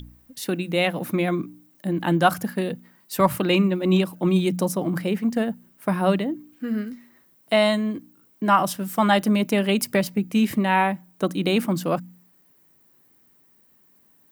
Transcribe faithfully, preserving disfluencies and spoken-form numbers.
solidaire of meer een aandachtige, zorgverlenende manier om je je tot de omgeving te verhouden. Mm-hmm. En nou, als we vanuit een meer theoretisch perspectief naar dat idee van zorg